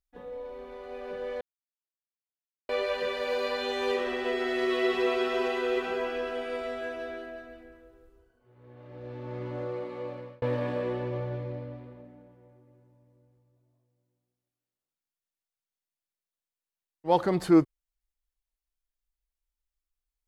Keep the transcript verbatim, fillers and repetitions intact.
Welcome to